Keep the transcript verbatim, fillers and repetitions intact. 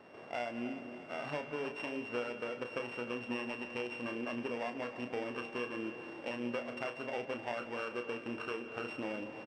um, uh, helped really change the, the, the face of engineering education and, and get a lot more people interested in, in the types of open hardware that they can create personally.